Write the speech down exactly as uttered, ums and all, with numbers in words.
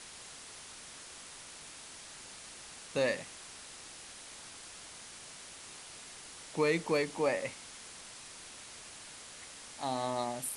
对，鬼鬼鬼，呃，